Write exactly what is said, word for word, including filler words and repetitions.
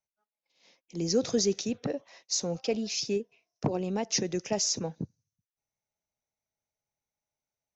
Les autres équipes sont qualifiées pour les matchs de classement.